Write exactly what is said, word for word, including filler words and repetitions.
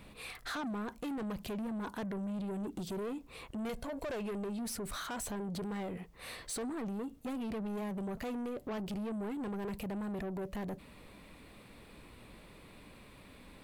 Hama ina makiria ma andu milioni igiri netongoragio ni Yusuf Hassan Jumair. Somali yagiire wiyathi mwaka-ini wa ngiri imwe na magana kenda ma mirongo itandatu.